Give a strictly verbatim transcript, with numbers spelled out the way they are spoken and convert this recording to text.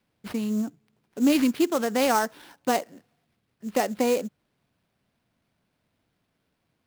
amazing, amazing people that they are, but that they